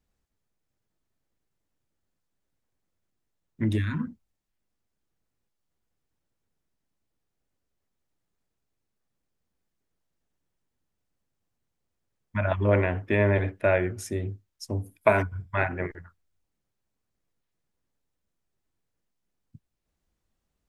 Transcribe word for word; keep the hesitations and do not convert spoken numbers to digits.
Ya. Maradona, tienen el estadio, sí. Son fans más de